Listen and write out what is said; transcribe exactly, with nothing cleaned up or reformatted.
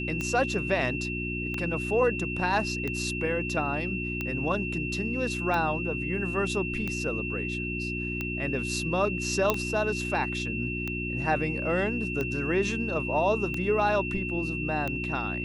In such event, it can afford to pass its spare time in one continuous round of universal peace celebrations, and of smug self-satisfaction in having earned the derision of all the virile peoples of mankind.